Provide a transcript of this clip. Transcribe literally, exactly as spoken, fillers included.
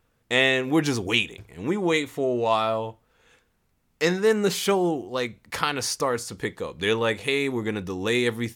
And we're just waiting. And we wait for a while. And then the show, like, kind of starts to pick up. They're like, hey, we're going to delay everything.